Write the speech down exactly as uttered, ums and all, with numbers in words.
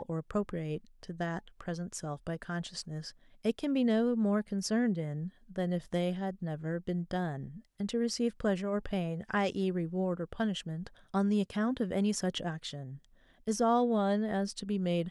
or appropriate to that present self by consciousness, it can be no more concerned in than if they had never been done, and to receive pleasure or pain, that is reward or punishment, on the account of any such action, is all one as to be made